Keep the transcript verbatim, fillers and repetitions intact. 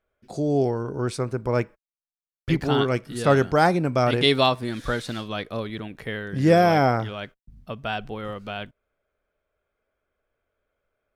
cool or, or something, but like people were like yeah. started bragging about it. It gave off the impression of like, oh, you don't care. Yeah. You're like, you're like a bad boy or a bad